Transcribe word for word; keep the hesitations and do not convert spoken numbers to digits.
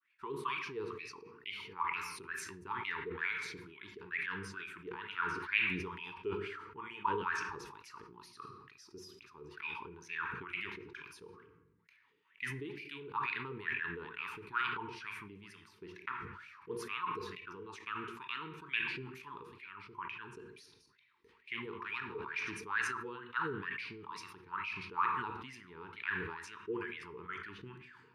Für uns Deutsche ja sowieso. Ich habe das zuletzt in Sambia bemerkt, wo ich an der Grenze für die Einreise kein Visum brauchte und nur meinen Reisepass vorzeigen musste. Das ist, das war sicher auch eine sehr privilegierte Situation. Diesen Weg gehen aber immer mehr Länder in Afrika und schaffen die Visumspflicht ab. Und zwar, und das finde ich besonders spannend, vor allem für Menschen vom afrikanischen Kontinent selbst. Kenia und Ruanda beispielsweise wollen allen Menschen aus afrikanischen Staaten ab diesem Jahr die Einreise ohne Visum ermöglichen,